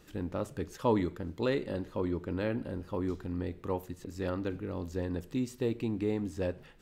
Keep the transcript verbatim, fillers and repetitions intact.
different aspects, how you can play and how you can earn and how you can make profits. The underground, the N F T staking games that